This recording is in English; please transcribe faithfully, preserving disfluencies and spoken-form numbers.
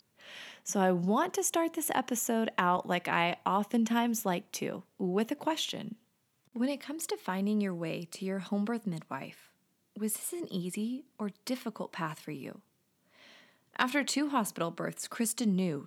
So I want to start this episode out like I oftentimes like to, with a question. When it comes to finding your way to your home birth midwife, was this an easy or difficult path for you? After two hospital births, Kristen knew